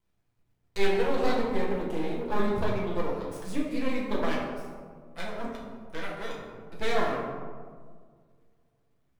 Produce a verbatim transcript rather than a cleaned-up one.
And little head at the end of the game, or are you playing the little ones? Because you, you don't need the rivals. I don't want them. They're not good. They are.